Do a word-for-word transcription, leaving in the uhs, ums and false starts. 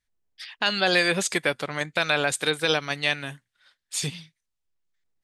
Ándale, de esos que te atormentan a las tres de la mañana. Sí.